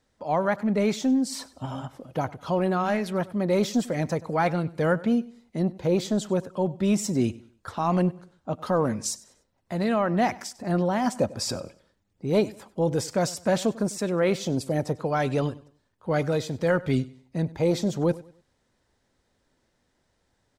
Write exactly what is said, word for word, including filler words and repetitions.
Our recommendations, uh, Doctor Cody and I's recommendations for anticoagulant therapy in patients with obesity, common occurrence. And in our next and last episode, the eighth, we'll discuss special considerations for anticoagulant coagulation therapy in patients with